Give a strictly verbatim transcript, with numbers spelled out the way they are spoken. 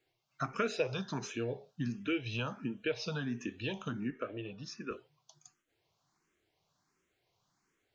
Après sa détention, il devient une personnalité bien connue parmi les dissidents.